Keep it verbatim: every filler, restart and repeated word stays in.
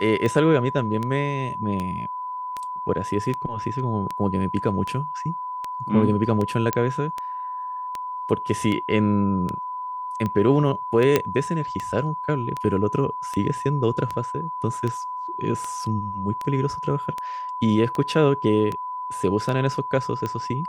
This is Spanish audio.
eh, es algo que a mí también me, me, por así decir, como se dice, como, como que me pica mucho, ¿sí? Como que Mm, me pica mucho en la cabeza, porque si en, en Perú uno puede desenergizar un cable, pero el otro sigue siendo otra fase, entonces es muy peligroso trabajar. Y he escuchado que se usan en esos casos, eso sí,